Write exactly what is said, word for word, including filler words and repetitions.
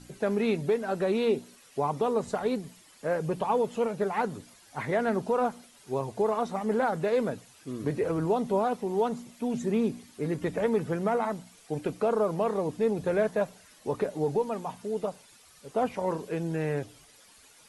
التمرين بين اجاييه وعبد الله السعيد بتعوض سرعه العدل. احيانا الكره والكره اسرع من اللاعب دائما، الوان تو هات والوان تو ثري اللي بتتعمل في الملعب وبتتكرر مره واثنين وثلاثه وجمل محفوظه، تشعر ان